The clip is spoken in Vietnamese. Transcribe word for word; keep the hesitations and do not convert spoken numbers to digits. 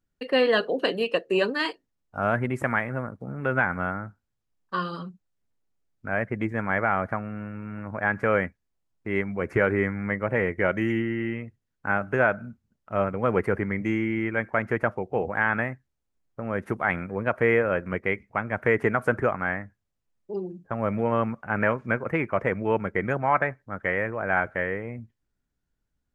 cây là cũng phải đi cả tiếng đấy. Ờ thì đi xe máy thôi mà, cũng đơn giản mà. Ờ. Đấy thì đi xe máy vào trong Hội An chơi, thì buổi chiều thì mình có thể kiểu đi, à tức là ờ đúng rồi, buổi chiều thì mình đi loanh quanh chơi trong phố cổ Hội An ấy, xong rồi chụp ảnh uống cà phê ở mấy cái quán cà phê trên nóc sân thượng này, Ừ. xong rồi mua, à nếu nếu có thích thì có thể mua mấy cái nước mót ấy, mà cái gọi là cái